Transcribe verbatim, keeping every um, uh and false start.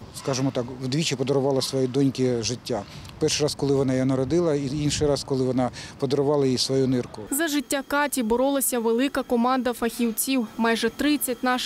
Скажімо так, вдвічі подарувала своїй доньці життя. Перший раз, коли вона її народила, і інший раз, коли вона подарувала їй свою нирку. За життя Каті боролася велика команда фахівців. Майже тридцять наших